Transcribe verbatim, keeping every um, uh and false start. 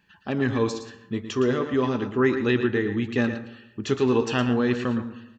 I'm your host, Nick Torrey. I hope you all had a great Labor Day weekend. We took a little time away from